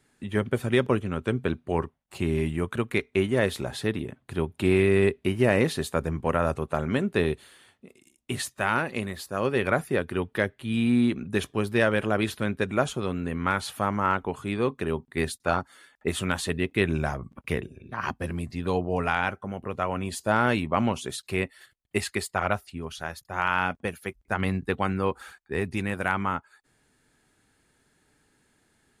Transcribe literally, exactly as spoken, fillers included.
Yo empezaría por Juno Temple, porque yo creo que ella es la serie. Creo que ella es esta temporada totalmente. Está en estado de gracia. Creo que aquí, después de haberla visto en Ted Lasso, donde más fama ha cogido, creo que esta es una serie que la, que la ha permitido volar como protagonista y vamos, es que es que está graciosa, está perfectamente cuando eh, tiene drama.